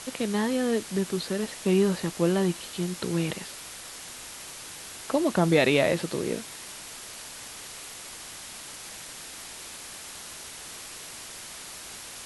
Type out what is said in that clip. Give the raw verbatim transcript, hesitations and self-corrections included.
Que nadie de, de tus seres queridos se acuerda de quién tú eres. ¿Cómo cambiaría eso tu vida?